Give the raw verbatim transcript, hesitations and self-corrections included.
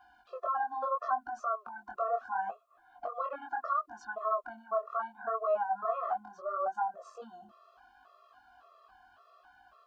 He brought him a little compass on board the Butterfly, and wondered if a compass would help anyone find her way on land as well as on the sea.